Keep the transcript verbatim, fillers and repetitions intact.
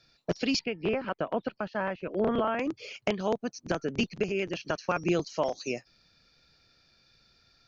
It Fryske Gea hat de otterpassaazje oanlein en hopet dat de dykbehearders dat foarbyld folgje.